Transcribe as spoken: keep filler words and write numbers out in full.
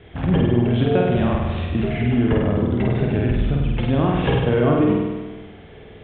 Donc j'étais rien. Et puis voilà, donc de quoi s'agacer, se faire du bien. Euh, un des